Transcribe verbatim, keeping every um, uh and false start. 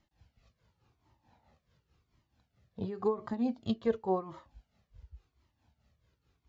Егор Крид и Киркоров.